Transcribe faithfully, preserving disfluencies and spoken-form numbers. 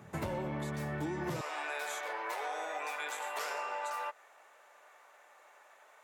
Folks who run this